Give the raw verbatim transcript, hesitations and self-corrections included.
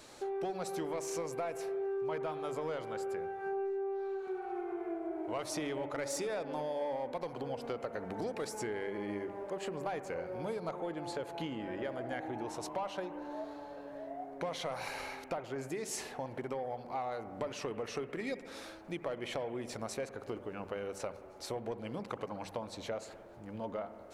полностью воссоздать Майдан Незалежности во всей его красе, но потом подумал, что это как бы глупости. И, в общем, знаете, мы находимся в Киеве. Я на днях виделся с Пашей. Паша также здесь, он передал вам большой-большой привет и пообещал выйти на связь, как только у него появится свободная минутка, потому что он сейчас немного